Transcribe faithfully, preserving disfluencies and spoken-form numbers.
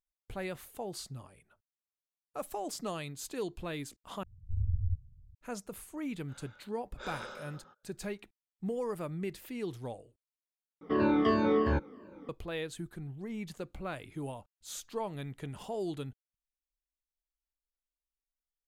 play a false nine. A false nine still plays high, has the freedom to drop back and to take more of a midfield role. For players who can read the play, who are strong and can hold and